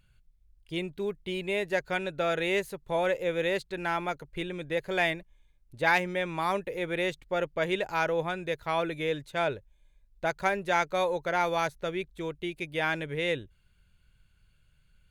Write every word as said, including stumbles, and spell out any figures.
किन्तु टीने जखन द रेस फॉर एवरेस्ट नामक फिल्म देखलनि, जाहिमे माउंट एवरेस्ट पर पहिल आरोहण देखाओल गेल छल, तखन जा कऽ ओकरा वास्तविक चोटीक ज्ञान भेल।